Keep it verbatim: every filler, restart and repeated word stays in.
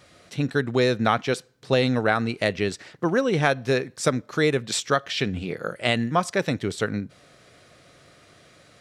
tinkered with, not just playing around the edges, but really had to, some creative destruction here. And Musk, I think, to a certain